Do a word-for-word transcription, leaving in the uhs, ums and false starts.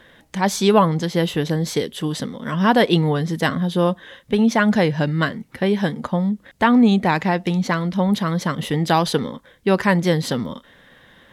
他希望这些学生写出什么，然后他的引文是这样，他说冰箱可以很满，可以很空，当你打开冰箱通常想寻找什么又看见什么。